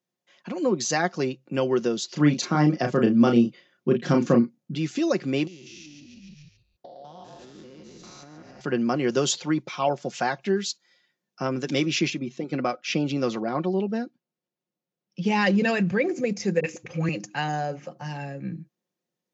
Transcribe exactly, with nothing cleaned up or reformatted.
I don't know exactly know where those three time, effort, and money would come from. Do you feel like maybe effort and money are those three powerful factors um, that maybe she should be thinking about changing those around a little bit? Yeah, you know, it brings me to this point of um,